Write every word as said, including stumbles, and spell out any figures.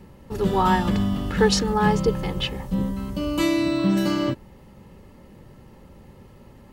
The wild, personalized adventure.